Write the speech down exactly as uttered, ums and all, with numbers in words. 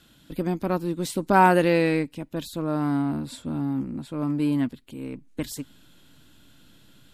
perché abbiamo parlato di questo padre che ha perso la sua, la sua bambina perché perseguita